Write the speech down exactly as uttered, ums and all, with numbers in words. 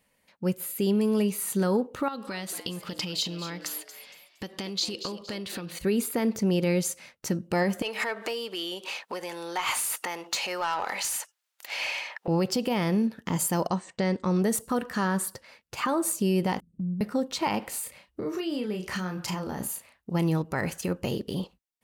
with seemingly slow progress in quotation marks. But then she opened from three centimeters to birthing her baby within less than two hours. Which again, as so often on this podcast, tells you that medical checks really can't tell us when you'll birth your baby.